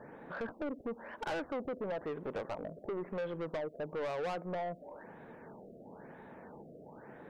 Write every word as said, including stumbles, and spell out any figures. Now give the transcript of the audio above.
hektarku, ale są też inaczej zbudowane. Chcieliśmy, żeby bajka była ładna,